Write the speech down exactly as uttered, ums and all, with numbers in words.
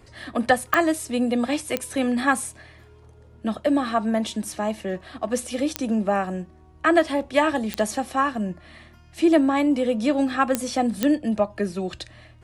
Und das alles wegen dem rechtsextremen Hass. Noch immer haben Menschen Zweifel, ob es die richtigen waren. Anderthalb Jahre lief das Verfahren. Viele meinen, die Regierung habe sich einen Sündenbock gesucht.